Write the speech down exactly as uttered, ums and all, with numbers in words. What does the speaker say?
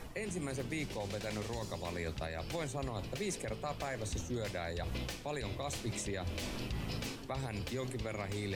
Ensimmäisen viikon on vetänyt ruokavaliota ja voin sanoa, että viisi kertaa päivässä syödään ja paljon kasviksia, vähän jonkin verran hiili,